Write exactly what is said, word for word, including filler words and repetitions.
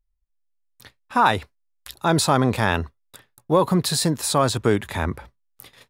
Hi, I'm Simon Cann. Welcome to Synthesizer Bootcamp.